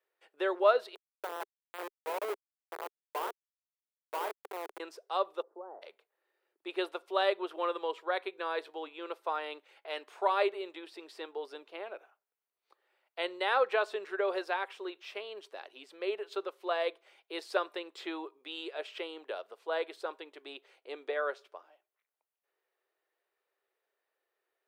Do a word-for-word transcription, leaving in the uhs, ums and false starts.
There was of the flag, because the flag was one of the most recognizable, unifying, and pride-inducing symbols in Canada. And now Justin Trudeau has actually changed that. He's made it so the flag is something to be ashamed of. The flag is something to be embarrassed by.